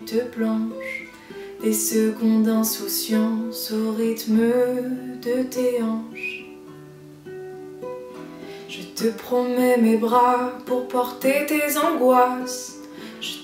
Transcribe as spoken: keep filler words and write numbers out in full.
de blanche des secondes d'insouciance au rythme de tes hanches. Je te promets mes bras pour porter tes angoisses.